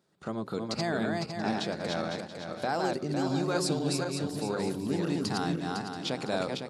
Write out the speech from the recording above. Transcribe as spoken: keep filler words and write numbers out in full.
Promo code Terran at checkout. Valid in the U S only for a limited time. Check it out.